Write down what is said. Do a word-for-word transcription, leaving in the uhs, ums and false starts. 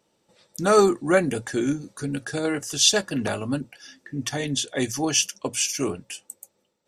No rendaku can occur if the second element contains a voiced obstruent.